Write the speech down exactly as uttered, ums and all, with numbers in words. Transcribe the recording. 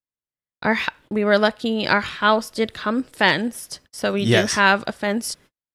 Our we were lucky. Our house did come fenced, so we yes. do have a fenced